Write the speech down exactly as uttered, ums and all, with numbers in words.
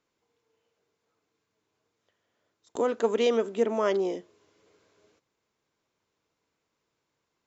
сколько время в германии